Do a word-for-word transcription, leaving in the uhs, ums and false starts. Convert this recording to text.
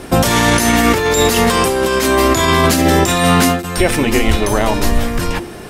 Definitely getting into the realm of